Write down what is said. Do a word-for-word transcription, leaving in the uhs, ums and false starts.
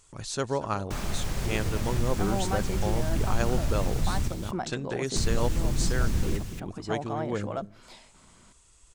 by several islands, and among others that called the Isle of Bells, about ten days sail from Serenade with regular wind.